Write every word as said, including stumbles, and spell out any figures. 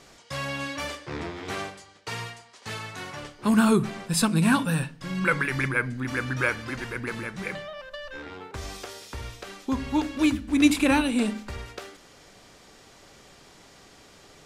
Oh no, there's something out there. We, we, we need to get out of here.